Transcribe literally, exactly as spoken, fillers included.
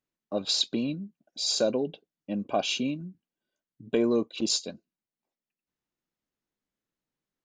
of Spain settled in Pashin, Balochistan.